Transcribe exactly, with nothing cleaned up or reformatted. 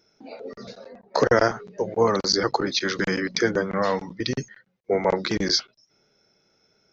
gukora ubworozi hakurikijwe ibiteganywa biri mu mabwiriza